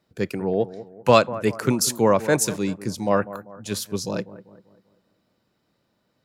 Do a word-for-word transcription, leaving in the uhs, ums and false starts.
pick and roll, but they couldn't score offensively because Mark just was like